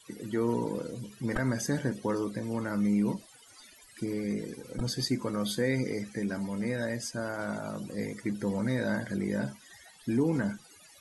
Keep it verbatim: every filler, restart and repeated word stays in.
Yo, mira, me hace recuerdo, tengo un amigo que no sé si conoces este, la moneda, esa eh, criptomoneda en realidad, Luna.